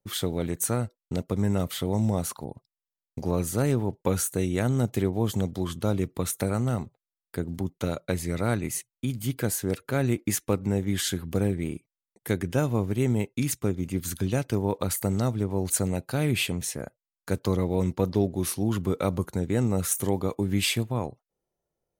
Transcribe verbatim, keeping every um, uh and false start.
лица, напоминавшего маску. Глаза его постоянно тревожно блуждали по сторонам, как будто озирались и дико сверкали из-под нависших бровей. Когда во время исповеди взгляд его останавливался на кающемся, которого он по долгу службы обыкновенно строго увещевал,